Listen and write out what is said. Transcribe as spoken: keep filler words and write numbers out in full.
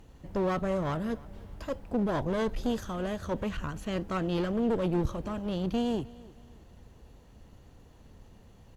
ตัวไปหรอถ้าถ้ากูบอกเลิกพี่เขาแล้วเขาไปหาแฟนตอนนี้แล้วมึงดูอายุเขาตอนนี้ดิ